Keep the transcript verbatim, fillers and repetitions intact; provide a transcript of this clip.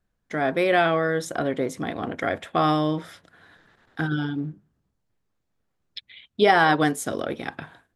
drive eight hours. Other days you might want to drive twelve. Um, yeah, I went solo. Yeah.